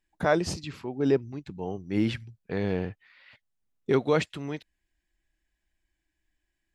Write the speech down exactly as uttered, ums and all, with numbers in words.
O Cálice de Fogo, ele é muito bom mesmo. É, eu gosto muito